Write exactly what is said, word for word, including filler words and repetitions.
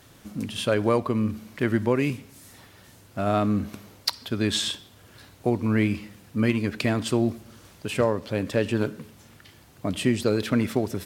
And to say welcome to everybody um, to this ordinary meeting of Council, the Shire of Plantagenet, on Tuesday the twenty-fourth of